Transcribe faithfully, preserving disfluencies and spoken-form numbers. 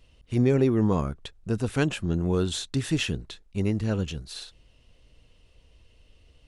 He merely remarked that the Frenchman was deficient in intelligence.